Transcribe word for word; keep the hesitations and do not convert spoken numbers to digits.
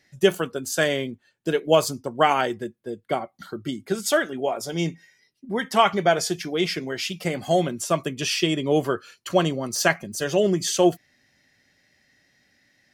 different than saying that it wasn't the ride that, that got her beat, because it certainly was. I mean, we're talking about a situation where she came home in something just shading over twenty-one seconds. There's only so